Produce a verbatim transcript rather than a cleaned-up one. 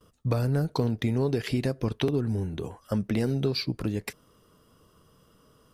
Vanna continuó de gira por todo el mundo, ampliando su proyección.